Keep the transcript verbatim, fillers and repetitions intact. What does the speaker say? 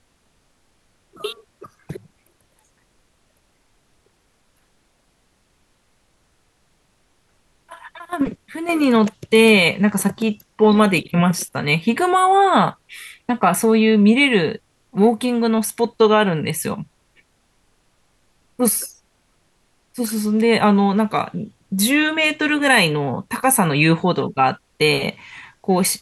あ、船に乗って、なんか先っぽまで行きましたね。ヒグマは、なんかそういう見れるウォーキングのスポットがあるんですよ。そうすそうそうそう。で、あの、なんか、じゅうメートルぐらいの高さの遊歩道があって、こうし、